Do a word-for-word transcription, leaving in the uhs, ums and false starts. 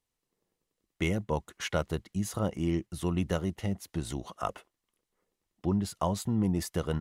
Baerbock stattet Israel Solidaritätsbesuch ab. Bundesaußenministerin